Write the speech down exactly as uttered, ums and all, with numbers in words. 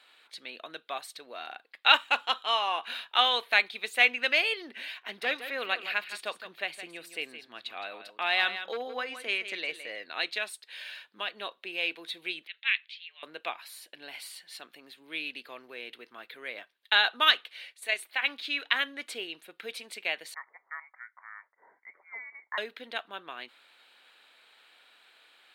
to me on the bus to work. Oh, thank you for sending them in. And don't, don't feel, feel like you have, have to stop, stop confessing, confessing your sins, sins my child. child. I am, I am always, always here to listen. listen. I just might not be able to read them back to you on the bus unless something's really gone weird with my career. Uh, Mike says, thank you and the team for putting together something. Opened up my mind.